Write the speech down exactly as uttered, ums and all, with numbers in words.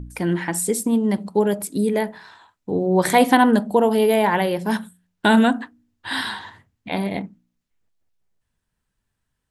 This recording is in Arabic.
كان محسسني ان الكورة تقيلة، وخايفة انا من الكورة وهي جاية عليا. فاهمة؟ فاهمة. آه،